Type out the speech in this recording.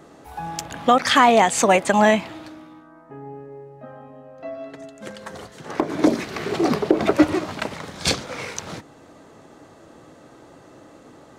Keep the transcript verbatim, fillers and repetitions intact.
รถใครอ่ะสวยจังเลย